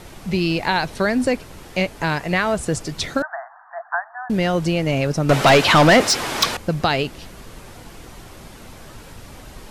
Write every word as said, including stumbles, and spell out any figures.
The uh, forensic uh, analysis determined that unknown male D N A was on the bike helmet, the bike,